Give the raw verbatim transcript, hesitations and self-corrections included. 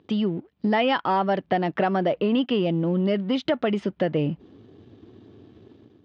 ಆವೃತ್ತಿಯು ಲಯ ಆವರ್ತನ ಕ್ರಮದ ಎಣಿಕೆಯನ್ನು ನಿರ್ದಿಷ್ಟಪಡಿಸುತ್ತದೆ.